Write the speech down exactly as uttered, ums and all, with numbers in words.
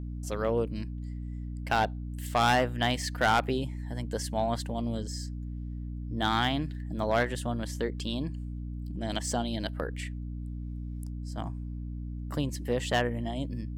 the road and caught five nice crappie. I think the smallest one was nine, and the largest one was thirteen, and then a sunny and a perch. So, cleaned some fish Saturday night, and